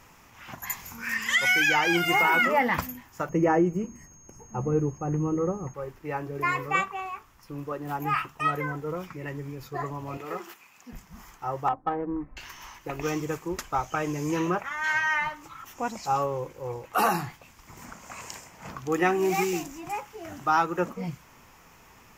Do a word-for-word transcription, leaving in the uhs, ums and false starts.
सत्यजाई जी बाग सत्यजाई जी अब रूपाली मंडल अब प्रियांजलि मंडल सुमपंजनानी सुकुमारी मंडल निरंजन सुरमा मंडल आ बापा जंगुआंजी को बापा नंगमर आ बोजांग जी बाग